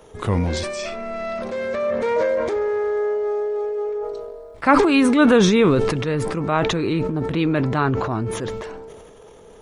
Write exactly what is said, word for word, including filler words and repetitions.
Kao muzici. Kako izgleda život džez trubača i, na primjer, dan koncerta?